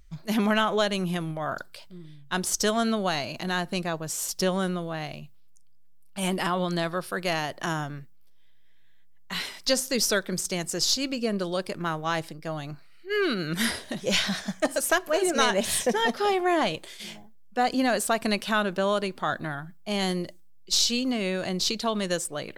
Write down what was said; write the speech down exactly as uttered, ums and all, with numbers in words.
and we're not letting him work. Mm. I'm still in the way, and I think I was still in the way. And I will never forget, um, just through circumstances, she began to look at my life and going, hmm, yeah, something's not, not quite right. Yeah. But, you know, it's like an accountability partner. And she knew, and she told me this later,